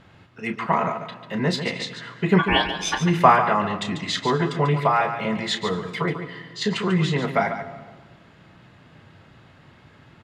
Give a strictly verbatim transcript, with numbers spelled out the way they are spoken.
the product. In this case, we can put seventy-five down into the square root of twenty-five and the square root of three. Since we're using a factor